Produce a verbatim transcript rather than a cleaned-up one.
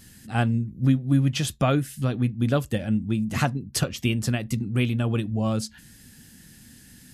And we, we were just both, like, we, we loved it. And we hadn't touched the internet, didn't really know what it was.